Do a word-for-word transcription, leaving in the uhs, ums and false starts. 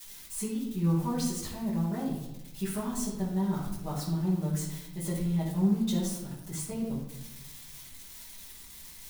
See, your horse is tired already. He froths at the mouth, whilst mine looks as if he had only just left the stable.